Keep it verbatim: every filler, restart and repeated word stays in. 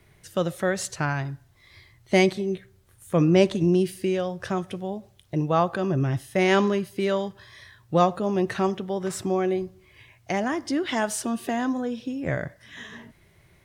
for the first time, thanking for making me feel comfortable and welcome, and my family feel welcome and comfortable this morning. And I do have some family here.